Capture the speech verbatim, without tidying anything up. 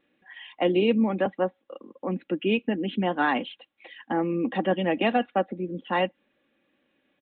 erleben und das, was uns begegnet, nicht mehr reicht. Ähm, Katharina Geratz war zu diesem Zeitpunkt